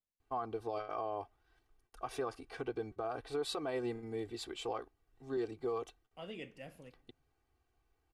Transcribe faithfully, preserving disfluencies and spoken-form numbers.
kind of like, oh, I feel like it could have been better, because there are some Alien movies which are like really good. I think it definitely